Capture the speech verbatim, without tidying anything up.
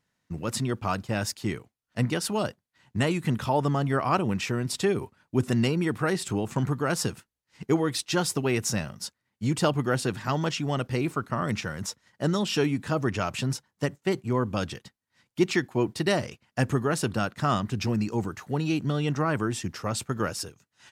what's in your podcast queue. And guess what? Now you can call them on your auto insurance too with the Name Your Price tool from Progressive. It works just the way it sounds. You tell Progressive how much you want to pay for car insurance, and they'll show you coverage options that fit your budget. Get your quote today at Progressive dot com to join the over twenty-eight million drivers who trust Progressive.